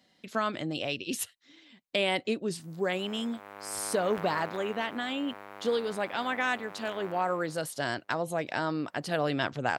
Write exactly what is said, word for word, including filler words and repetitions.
from in the eighties. And it was raining so badly that night. Julie was like, oh my God, you're totally water resistant. I was like, um, I totally meant for that